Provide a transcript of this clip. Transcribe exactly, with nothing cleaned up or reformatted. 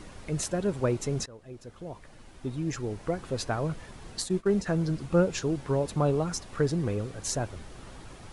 Instead of waiting till eight o'clock, the usual breakfast hour, Superintendent Birchall brought my last prison meal at seven.